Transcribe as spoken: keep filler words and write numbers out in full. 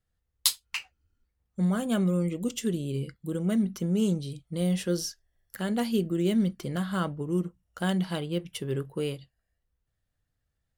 Omwanya murungi gucuriire gurimu emiti mingi n'enshozi kandi ahaiguru y'emiti n'aha bururu kandi hariyo ebicu birikwera.